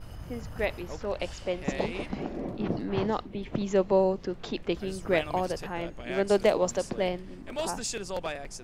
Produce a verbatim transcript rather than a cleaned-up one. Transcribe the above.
Since Grab is okay. so expensive, it may not be feasible to keep taking Grab all the time, even though that was the plan in the past. And most of the shit is all by accident.